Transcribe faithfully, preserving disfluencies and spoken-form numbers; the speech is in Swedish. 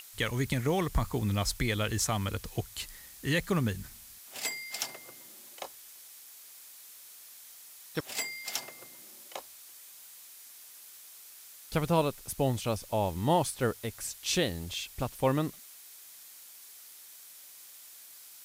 och vilken roll pensionerna spelar i samhället och i ekonomin. Kapitalet sponsras av Master Exchange, plattformen